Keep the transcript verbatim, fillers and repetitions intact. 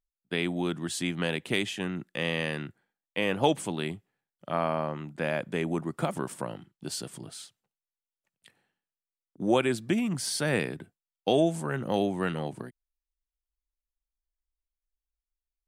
they would receive medication and and hopefully um, that they would recover from the syphilis. What is being said over and over and over